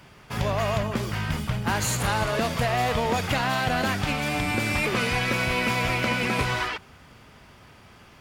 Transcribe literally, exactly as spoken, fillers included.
明日の予定もわからない